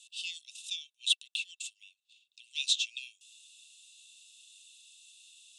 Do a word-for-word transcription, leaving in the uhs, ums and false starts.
Here a thought was procured for me, the rest you know.